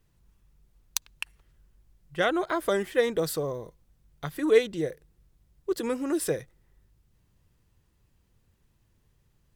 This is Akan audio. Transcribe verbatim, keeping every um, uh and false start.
Dua no afa nhwiren dɔsɔɔ. Afe wei deɛ, wutumi hunu sɛ